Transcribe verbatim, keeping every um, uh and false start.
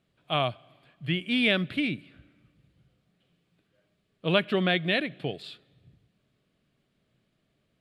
Uh, the E M P, electromagnetic pulse.